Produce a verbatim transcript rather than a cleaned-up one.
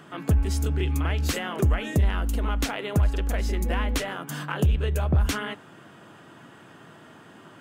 I'm put this stupid mic down right now. Kill my pride and watch depression die down. I leave it all behind.